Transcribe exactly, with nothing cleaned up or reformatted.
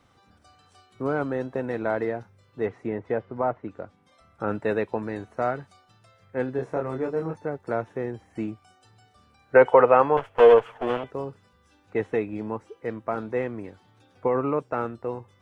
Nuevamente en el área de ciencias básicas. Antes de comenzar el desarrollo de nuestra clase en sí, recordamos todos juntos que seguimos en pandemia. Por lo tanto,